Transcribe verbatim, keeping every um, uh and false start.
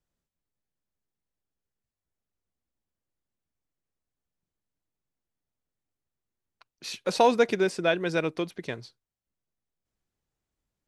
É só os daqui da cidade, mas eram todos pequenos.